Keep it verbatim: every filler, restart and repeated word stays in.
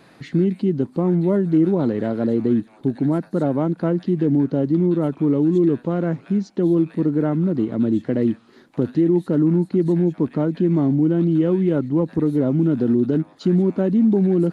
کشمیر کې د پام وړ ډیروالی راغلی دی. حکومت پر روان کال کې د معتادینو راټولولو لپاره هیڅ ډول پروګرام نه دی عملي کړی. په تیرو کلونو کې به مو په کال کې معمولا یو یا دوه پروګرامونه درلودل چې معتادین به مو له